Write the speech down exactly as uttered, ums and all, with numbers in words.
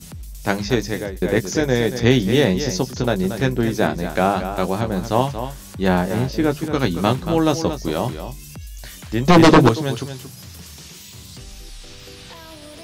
당시에 제가 이제 넥슨을 제이의 엔씨소프트나 닌텐도이지 않을까 라고 하면서 야 엔씨가 주가가 이만큼 올랐었고요. 닌텐도도 보시면 주...